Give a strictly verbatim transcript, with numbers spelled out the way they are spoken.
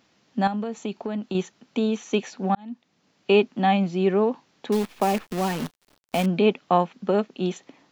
Number Sequence is T six one eight nine zero two five Y and date of birth is